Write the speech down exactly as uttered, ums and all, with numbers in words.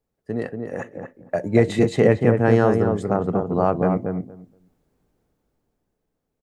Seni e, geç, geç erken falan yazdırmışlardır okula. Ben, ben